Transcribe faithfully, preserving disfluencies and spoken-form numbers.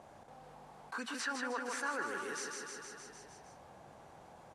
Could you tell me what the salary is?